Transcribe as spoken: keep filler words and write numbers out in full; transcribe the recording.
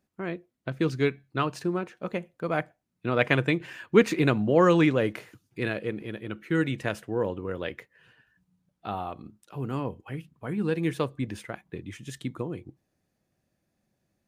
All right, that feels good. Now it's too much. Okay, go back. You know, that kind of thing. Which in a morally like in a in in a, in a purity test world where like um oh no, why why are you letting yourself be distracted? You should just keep going.